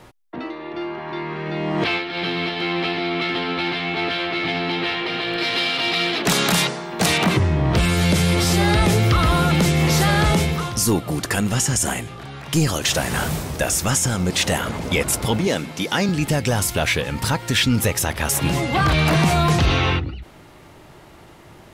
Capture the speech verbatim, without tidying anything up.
So gut kann Wasser sein. Gerolsteiner. Das Wasser mit Stern. Jetzt probieren. Die ein Liter Glasflasche im praktischen Sechserkasten.